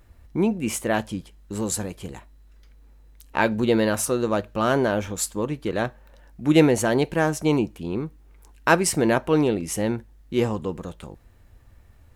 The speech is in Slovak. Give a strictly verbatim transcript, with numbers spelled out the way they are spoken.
nikdy strátiť zo zreteľa. Ak budeme nasledovať plán nášho Stvoriteľa, budeme zaneprázdnení tým, aby sme naplnili zem jeho dobrotou.